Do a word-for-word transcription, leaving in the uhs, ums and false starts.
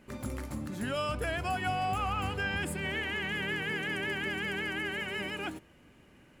Yo te voy a